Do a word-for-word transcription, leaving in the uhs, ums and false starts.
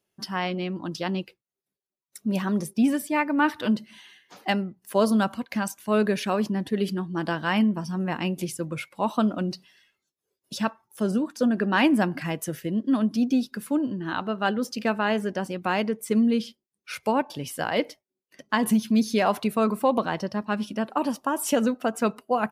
teilnehmen. Und Yannick, wir haben das dieses Jahr gemacht und ähm, vor so einer Podcast-Folge schaue ich natürlich nochmal da rein, was haben wir eigentlich so besprochen, und ich habe versucht, so eine Gemeinsamkeit zu finden, und die, die ich gefunden habe, war lustigerweise, dass ihr beide ziemlich sportlich seid. Als ich mich hier auf die Folge vorbereitet habe, habe ich gedacht, oh, das passt ja super zur Proaktivität.